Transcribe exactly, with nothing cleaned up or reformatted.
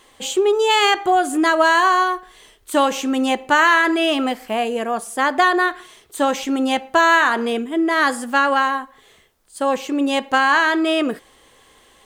Coś mnie poznała, coś mnie panym, hej rozsadana, coś mnie panym nazwała, coś mnie panym.